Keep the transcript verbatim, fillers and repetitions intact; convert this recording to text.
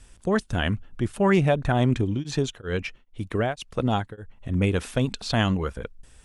Fourth time, before he had time to lose his courage, he grasped the knocker and made a faint sound with it.